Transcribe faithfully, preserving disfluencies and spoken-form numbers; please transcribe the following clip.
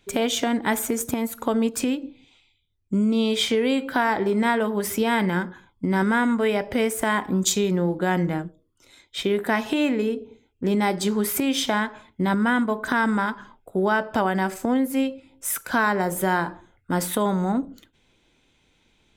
Rehabilitation Assistance Committee ni shirika linalohusiana na mambo ya pesa nchini Uganda. Shirika hili linajihusisha na mambo kama kuwapa wanafunzi skala za masomo,